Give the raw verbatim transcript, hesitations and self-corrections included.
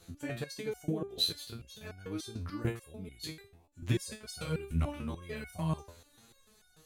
fantastic affordable systems, and there was some dreadful music. This episode of Not an Audiophile